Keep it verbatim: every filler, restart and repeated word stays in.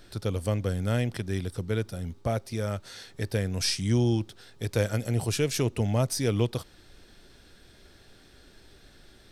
את הלבן בעיניים כדי לקבל את האמפתיה, את האנושיות, את ה... אני, אני חושב שאוטומציה לא תח...